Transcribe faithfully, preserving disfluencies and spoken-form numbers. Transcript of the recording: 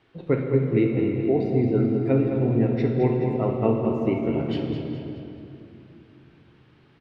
Spread quickly, and in four seasons, California tripled its alfalfa seed production.